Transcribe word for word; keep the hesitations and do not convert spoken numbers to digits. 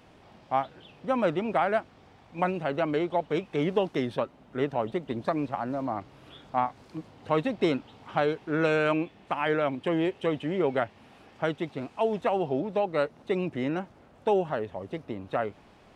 啊，因為點解咧？問題就係美國俾幾多技術你台積電生產啊嘛。啊，台積電係量大量最最主要嘅，係直情歐洲好多嘅晶片咧都係台積電製。